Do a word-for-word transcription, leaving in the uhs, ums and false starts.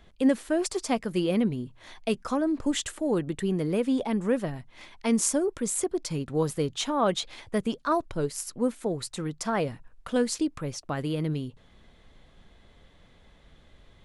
In the first attack of the enemy, a column pushed forward between the levee and river, and so precipitate was their charge that the outposts were forced to retire, closely pressed by the enemy.